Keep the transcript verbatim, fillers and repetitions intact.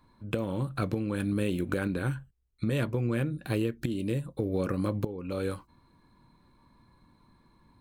dongo abongwen me Uganda, me abongwen aye pine owoto mabor loyo.